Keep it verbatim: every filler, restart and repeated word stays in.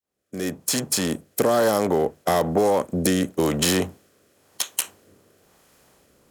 n'etiti triangulu abụọ dị ojii.